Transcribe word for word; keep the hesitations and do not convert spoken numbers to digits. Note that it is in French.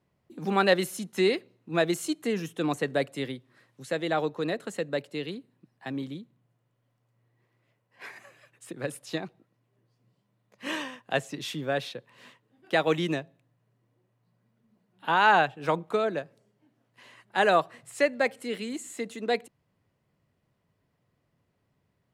Vous m'en avez cité, vous m'avez cité justement cette bactérie. Vous savez la reconnaître, cette bactérie, Amélie? Sébastien? Ah, je suis vache. Caroline? Ah, j'en colle. Alors, cette bactérie, c'est une bactérie